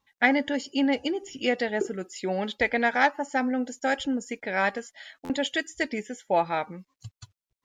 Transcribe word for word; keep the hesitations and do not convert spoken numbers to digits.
Eine durch ihn initiierte Resolution der Generalversammlung des Deutschen Musikrates unterstützte dieses Vorhaben.